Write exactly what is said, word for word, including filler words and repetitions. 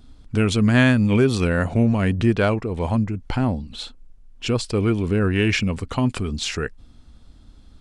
There's a man lives there whom I did out of a hundred pounds. Just a little variation of the confidence trick.